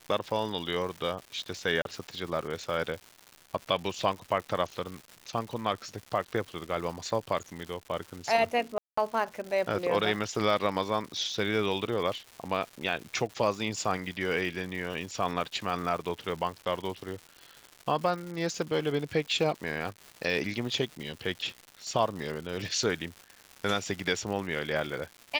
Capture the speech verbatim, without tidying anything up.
parklar falan oluyor orada. İşte seyyar satıcılar vesaire. Hatta bu Sanko Park tarafların, Sanko'nun arkasındaki parkta yapılıyordu galiba. Masal Parkı mıydı o parkın ismi? Evet evet, Masal Parkı'nda yapılıyordu. Evet, orayı mesela Ramazan süsleriyle dolduruyorlar. Ama yani çok fazla insan gidiyor, eğleniyor. İnsanlar çimenlerde oturuyor, banklarda oturuyor. Ama ben niyeyse böyle beni pek şey yapmıyor ya. E, ilgimi çekmiyor, pek sarmıyor beni, öyle söyleyeyim. Nedense gidesim olmuyor öyle yerlere.